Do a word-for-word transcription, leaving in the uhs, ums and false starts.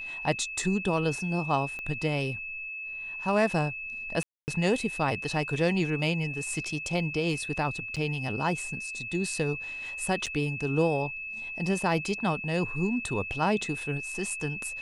at two dollars and a half per day. However, as I was notified that I could only remain in the city ten days without obtaining a license to do so, such being the law, and as I did not know whom to apply to for assistance,